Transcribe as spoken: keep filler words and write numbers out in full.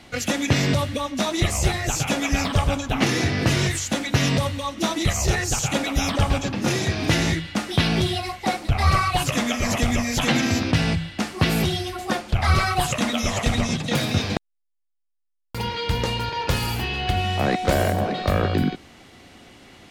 I back.